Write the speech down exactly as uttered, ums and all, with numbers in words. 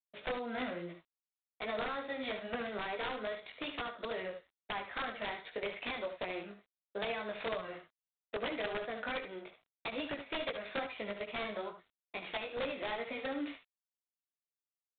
full moon, and a lozenge of moonlight almost peacock blue by contrast with his candle frame lay on the floor. The window was uncurtained, and he could see the reflection of the candle, and faintly that of his own